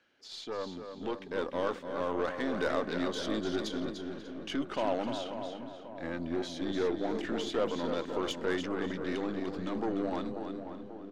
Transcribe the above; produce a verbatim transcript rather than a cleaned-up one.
Um, look at our, our uh, handout, and you'll see that it's in two columns, and you'll see uh, one through seven on that first page. We're going to be dealing with number one,